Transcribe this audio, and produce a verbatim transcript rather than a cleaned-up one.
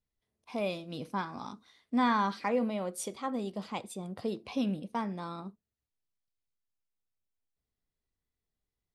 配米饭了。那还有没有其他的一个海鲜可以配米饭呢？